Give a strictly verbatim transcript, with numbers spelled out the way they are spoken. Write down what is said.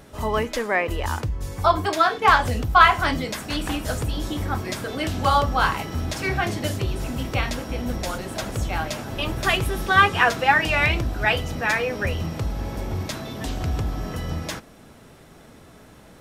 Holothrodia. Of the one thousand five hundred species of sea cucumbers that live worldwide, two hundred of these can be found within the waters of Australia. In places like our very own Great Barrier Reef.